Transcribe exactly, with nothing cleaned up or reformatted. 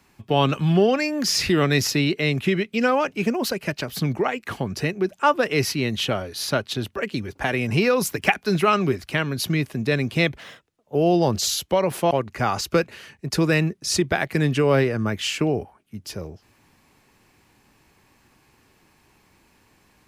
On mornings here on S E N Q. But you know what? You can also catch up some great content with other S E N shows, such as Brekkie with Paddy and Heels, The Captain's Run with Cameron Smith and Denon Kemp, all on Spotify podcasts. But until then, sit back and enjoy, and make sure you tell